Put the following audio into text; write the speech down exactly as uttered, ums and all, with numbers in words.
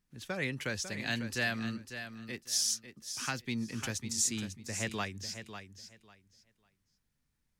It's very interesting, very interesting. and, um, and um, it's, it has been interesting to see the headlines. The headlines.